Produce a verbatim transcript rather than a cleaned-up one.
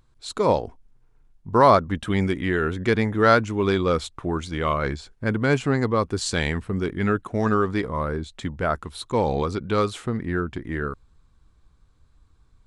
Skull. Broad between the ears, getting gradually less towards the eyes, and measuring about the same from the inner corner of the eyes to back of skull as it does from ear to ear.